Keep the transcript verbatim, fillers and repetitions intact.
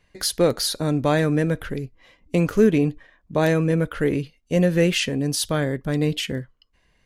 six books on biomimicry, including Biomimicry: Innovation Inspired by Nature.